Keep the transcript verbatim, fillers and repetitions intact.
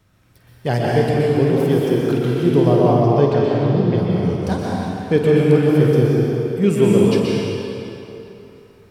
Yani petrolün varil fiyatı kırk iki dolar bandındayken kullanılmayan bir yöntem, petrolün varil fiyatı yüz dolara çıkıyor.